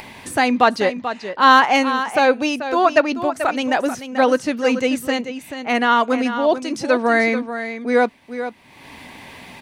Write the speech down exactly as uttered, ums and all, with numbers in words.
Same budget. Same budget. Uh, and uh, so and we so thought we that we'd book something that was something relatively, that was relatively decent. decent. And uh, when and, we walked, uh, when into, we walked the room, into the room, we were we were